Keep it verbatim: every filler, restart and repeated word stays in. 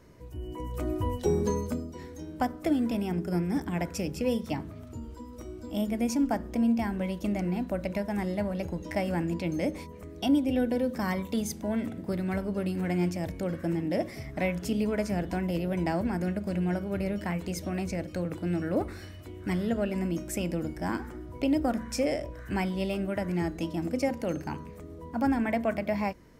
പത്ത് മിനിറ്റ് ഇനി നമുക്കിതൊന്ന് അടച്ച് വെച്ച് വേവിക്കാം. ഏകദേശം പത്ത് മിനിറ്റ് ആകുമ്പോഴേക്കും തന്നെ പൊട്ടറ്റോ ഒക്കെ നല്ലപോലെ കുക്കായി വന്നിട്ടുണ്ട്. ഇനി ഇതിലോട്ടൊരു കാൽ ടീസ്പൂൺ കുരുമുളക് പൊടിയും കൂടെ ഞാൻ ചേർത്ത് കൊടുക്കുന്നുണ്ട്. റെഡ് ചില്ലി കൂടെ ചേർത്തുകൊണ്ട് എരിവുണ്ടാവും, അതുകൊണ്ട് കുരുമുളക് പൊടി ഒരു കാൽ ടീസ്പൂണേ ചേർത്ത് കൊടുക്കുന്നുള്ളൂ. നല്ലപോലെ ഒന്ന് മിക്സ് ചെയ്ത് കൊടുക്കുക. പിന്നെ കുറച്ച് മല്ലിയിലയും കൂടെ അതിനകത്തേക്ക് നമുക്ക് ചേർത്ത് കൊടുക്കാം. അപ്പോൾ നമ്മുടെ പൊട്ടറ്റോ ഹാക്ക്